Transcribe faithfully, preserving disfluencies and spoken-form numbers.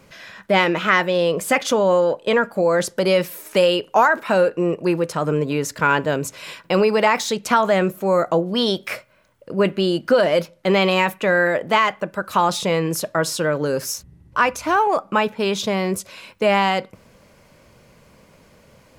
them having sexual intercourse, but if they are potent, we would tell them to use condoms. And we would actually tell them for a week would be good. And then after that, the precautions are sort of loose. I tell my patients that